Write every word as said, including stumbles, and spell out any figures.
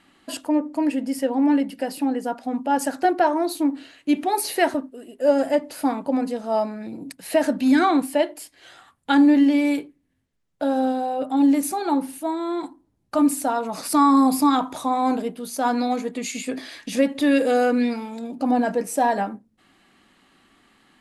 Je- Comme, comme je dis, c'est vraiment l'éducation, on les apprend pas. Certains parents sont, ils pensent faire euh, être, enfin, comment dire, euh, faire bien en fait, en ne les, euh, en laissant l'enfant comme ça, genre sans, sans apprendre et tout ça. Non, je vais te chuchoter, je vais te, euh, comment on appelle ça là?